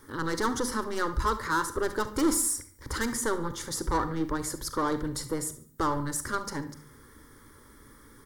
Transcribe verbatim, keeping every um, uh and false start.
And I don't just have my own podcast, but I've got this. Thanks so much for supporting me by subscribing to this bonus content.